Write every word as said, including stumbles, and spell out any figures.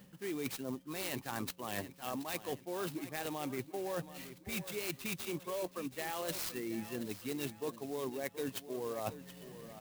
Three weeks in the man, time's flying. Uh, Michael Forrest, we've had him on before. P G A teaching pro from Dallas. He's in the Guinness Book of World Records for uh,